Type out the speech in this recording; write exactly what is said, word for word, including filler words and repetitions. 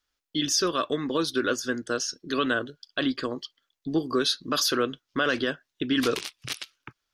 Il sort à Hombros de Las Ventas, Grenade, Alicante, Burgos, Barcelone, Malaga et Bilbao.